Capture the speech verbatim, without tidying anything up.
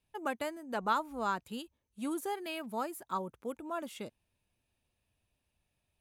Button દબાવવાથી યુઝરને voice output મળશે.